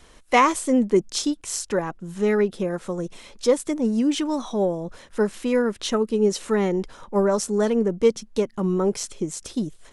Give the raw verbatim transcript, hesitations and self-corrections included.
Fasten the cheek strap very carefully, just in the usual hole, for fear of choking his friend or else letting the bit get amongst his teeth.